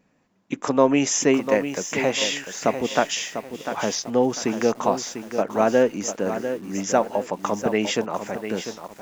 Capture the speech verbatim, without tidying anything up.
Economists say that the cash sabotage has no single cause, but rather is the result of a combination of factors.